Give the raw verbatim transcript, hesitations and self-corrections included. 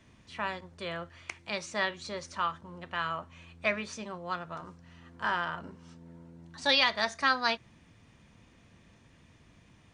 trying to do, instead of just talking about every single one of them. Um, so yeah, that's kind of like